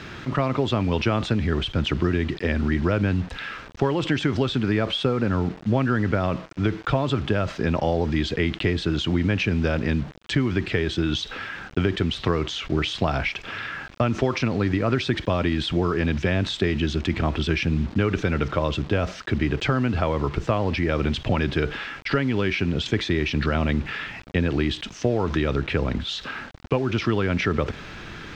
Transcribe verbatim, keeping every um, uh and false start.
From Chronicles, I'm Will Johnson, here with Spencer Brudig and Reed Redman. For listeners who have listened to the episode and are wondering about the cause of death in all of these eight cases, we mentioned that in two of the cases, the victims' throats were slashed. Unfortunately, the other six bodies were in advanced stages of decomposition. No definitive cause of death could be determined. However, pathology evidence pointed to strangulation, asphyxiation, drowning in at least four of the other killings. But we're just really unsure about the